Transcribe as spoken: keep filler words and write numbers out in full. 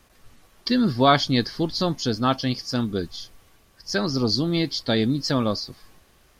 Tym właśnie twórcą przeznaczeń chcę być. Chcę zrozumieć tajemnicę losów.